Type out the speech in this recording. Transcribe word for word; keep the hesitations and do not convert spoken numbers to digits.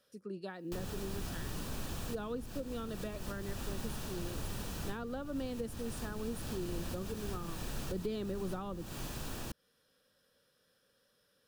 basically got nothing in return. He always put me on the back burner for his kids. Now, I love a man that spends time with his kids, don't get me wrong, but damn, it was all the